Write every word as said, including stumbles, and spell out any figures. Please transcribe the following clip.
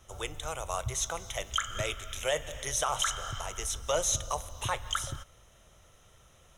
The winter of our discontent made dread disaster by this burst of pipes.